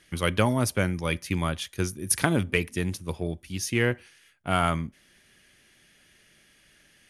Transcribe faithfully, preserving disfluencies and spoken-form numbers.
So I don't want to spend like too much because it's kind of baked into the whole piece here. Um,